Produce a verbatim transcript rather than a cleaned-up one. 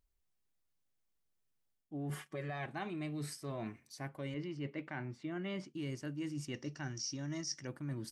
Uf, pues la verdad a mí me gustó. Sacó diecisiete canciones y de esas diecisiete canciones creo que me